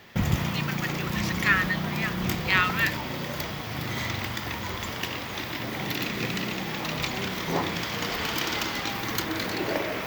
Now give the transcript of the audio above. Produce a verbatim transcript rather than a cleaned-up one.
นี่มันวันหยุดเทศกาลนะเนี่ยหยุดยาวด้วย